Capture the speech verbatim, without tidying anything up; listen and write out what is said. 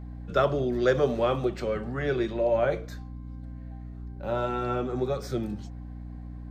double lemon one, which I really liked. Um, and we've got some